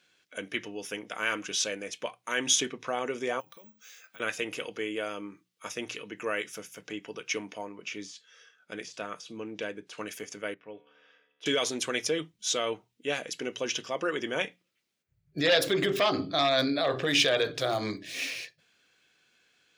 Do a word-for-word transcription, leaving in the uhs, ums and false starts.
and people will think that I am just saying this, but I'm super proud of the outcome, and I think it'll be um, I think it'll be great for, for people that jump on, which is, and it starts Monday, the twenty-fifth of April, two thousand twenty-two. So yeah, it's been a pleasure to collaborate with you, mate. Yeah, it's been good fun, uh, and I appreciate it. Um,